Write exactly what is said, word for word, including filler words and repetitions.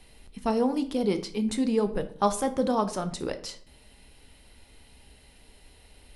If I only get it into the open, I'll set the dogs onto it.